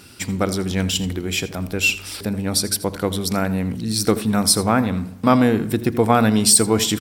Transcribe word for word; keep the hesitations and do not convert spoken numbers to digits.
Byliśmy bardzo wdzięczni, gdyby się tam też ten wniosek spotkał z uznaniem i z dofinansowaniem. Mamy wytypowane miejscowości,